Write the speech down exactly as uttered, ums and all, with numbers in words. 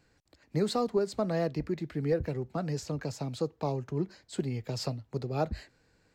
New south वेल्समा नयाँ deputy प्रिमियरका रूपमा नेसनलका सांसद पाउल टुल चुनिएका छन्। बुधबार